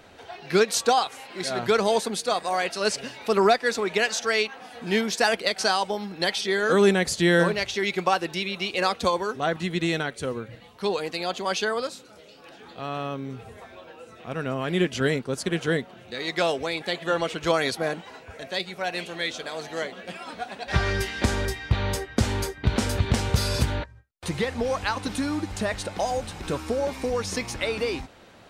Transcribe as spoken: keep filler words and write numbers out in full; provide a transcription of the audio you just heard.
Good stuff. You yeah. said good, wholesome stuff. All right, so let's, for the record, so we get it straight, new Static X album next year. Early next year. Early next year. You can buy the D V D in October. Live D V D in October. Cool. Anything else you want to share with us? Um, I don't know. I need a drink. Let's get a drink. There you go. Wayne, thank you very much for joining us, man. And thank you for that information. That was great. To get more altitude, text ALT to four four six eight eight.